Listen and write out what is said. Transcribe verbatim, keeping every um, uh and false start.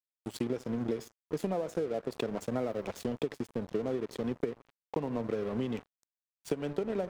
sus siglas en inglés, es una base de datos que almacena la relación que existe entre una dirección I P con un nombre de dominio. Se inventó en el año